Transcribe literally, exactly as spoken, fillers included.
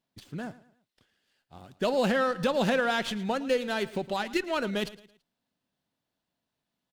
from that. Uh, double hair, double header action Monday Night Football. I did want to mention